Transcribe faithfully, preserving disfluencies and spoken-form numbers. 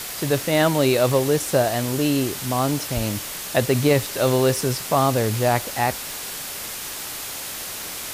to the family of Alyssa and Lee Montaigne at the gift of Alyssa's father, Jack Atkinson.